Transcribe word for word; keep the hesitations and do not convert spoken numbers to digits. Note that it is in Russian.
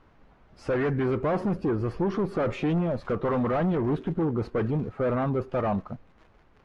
Совет Безопасности заслушал сообщение, с которым ранее выступил господин Фернандес Таранка.